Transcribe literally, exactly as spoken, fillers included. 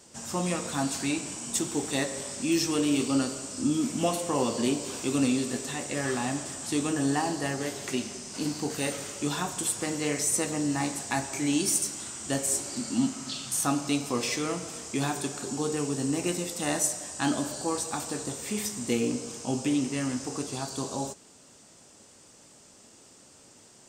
From your country to Phuket, usually you're gonna, most probably, you're gonna use the Thai airline. So you're gonna land directly in Phuket. You have to spend there seven nights at least. That's something for sure. You have to go there with a negative test, and of course, after the fifth day of being there in Phuket, you have to